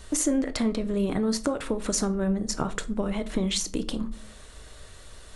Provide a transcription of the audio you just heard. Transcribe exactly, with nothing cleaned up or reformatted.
listened attentively and was thoughtful for some moments after the boy had finished speaking.